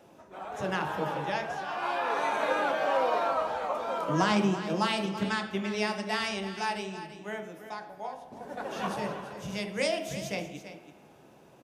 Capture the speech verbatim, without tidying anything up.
That's enough footy jokes. A lady, a lady came up to me the other day and bloody, wherever the fuck it was, she said, she said, Red, she said,